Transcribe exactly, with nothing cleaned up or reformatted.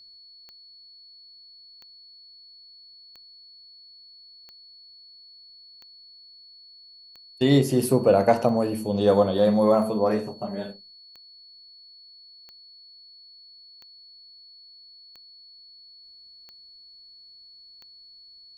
Sí, sí, súper, acá está muy difundido, bueno, y hay muy buenos futbolistas también.